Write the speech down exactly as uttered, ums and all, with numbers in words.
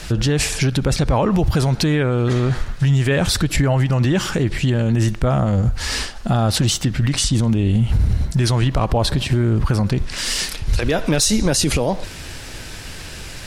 Jeff, je te passe la parole pour présenter euh, l'univers, ce que tu as envie d'en dire, et puis euh, n'hésite pas euh, à solliciter le public s'ils ont des, des envies par rapport à ce que tu veux présenter. Très bien, merci, merci Florent.